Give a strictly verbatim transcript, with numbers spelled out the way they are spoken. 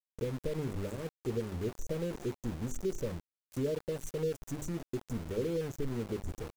Company লাভ এবং লোকসানের একটি বিশ্লেষণ চেয়ারপারসনের চিঠির একটি বড় অংশ নিয়ে গঠিত।